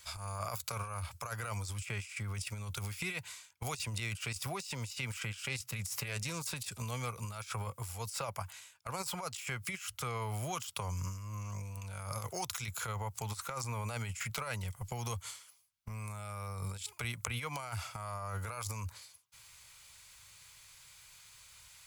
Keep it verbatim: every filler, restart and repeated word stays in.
автор программы, звучащей в эти минуты в эфире. восемь девятьсот шестьдесят восемь семьсот шестьдесят шесть тридцать три одиннадцать, номер нашего WhatsApp. Армен Сумбатович пишет вот что. Отклик по поводу сказанного нами чуть ранее, по поводу значит, при, приема граждан